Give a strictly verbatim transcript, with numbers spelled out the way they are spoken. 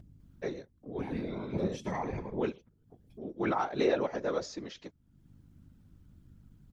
واللي اشتغل عليها والدي، والعقلية الواحدة بس مش كده.